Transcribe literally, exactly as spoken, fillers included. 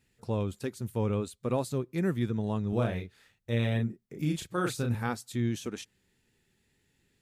clothes, take some photos, but also interview them along the way. And each person has to sort of